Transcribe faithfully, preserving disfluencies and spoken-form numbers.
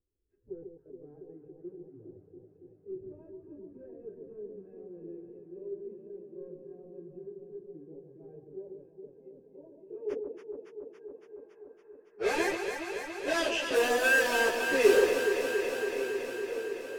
talk about a solution. If I could get everyone now an explosion across Alan Joseph and what guys what fucking fuck do? That's the way I feel.